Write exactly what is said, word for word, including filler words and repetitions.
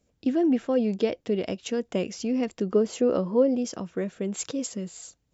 Even before you get to the actual text, you have to go through a whole list of reference cases.